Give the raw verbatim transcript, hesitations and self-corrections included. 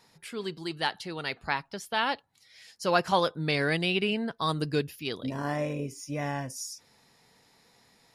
truly believe that too when I practice that. So I call it marinating on the good feeling. Nice. Yes.